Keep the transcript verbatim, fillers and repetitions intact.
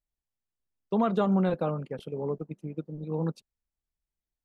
তোমার জন্মনের কারণ কি আসলে বলো তো? পৃথিবীতে তুমি কি কখনো